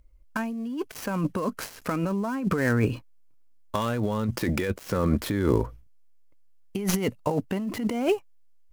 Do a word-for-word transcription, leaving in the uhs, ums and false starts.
I need some books from the library. I want to get some too. Is it open today?